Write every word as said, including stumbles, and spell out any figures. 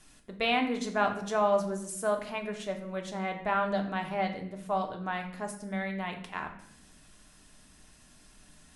The bandage about the jaws was a silk handkerchief in which I had bound up my head in default of my customary nightcap.